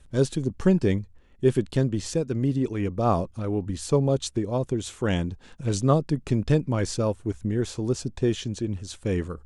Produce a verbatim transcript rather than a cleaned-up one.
As to the printing, if it can be set immediately about, I will be so much the author's friend as not to content myself with mere solicitations in his favor.